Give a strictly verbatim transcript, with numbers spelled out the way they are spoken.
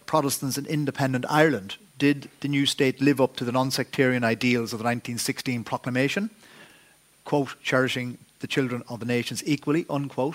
Protestants in independent Ireland. Did the new state live up to the non-sectarian ideals of the nineteen sixteen proclamation? Quote, cherishing the children of the nations equally, unquote.